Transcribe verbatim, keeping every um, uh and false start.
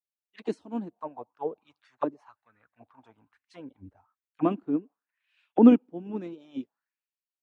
이렇게 선언했던 것도 이 두 가지 사건의 공통적인 특징입니다. 그만큼 오늘 본문의 이